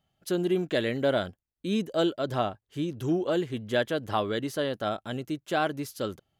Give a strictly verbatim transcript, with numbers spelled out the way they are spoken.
चंद्रीम कॅलेंडरांत, ईद अल अधा ही धु अल हिज्जाच्या धाव्या दिसा येता आनी ती चार दीस चलता.